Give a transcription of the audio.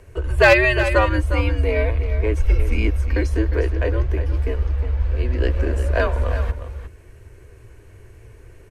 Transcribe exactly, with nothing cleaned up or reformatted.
Siren, I saw the same there. You guys can see it's cursive, but I don't think you can. Maybe like this. I don't know.